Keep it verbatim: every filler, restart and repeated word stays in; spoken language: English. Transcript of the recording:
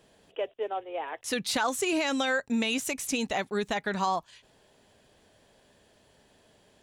gets in on the act. So Chelsea Handler, May sixteenth at Ruth Eckerd Hall.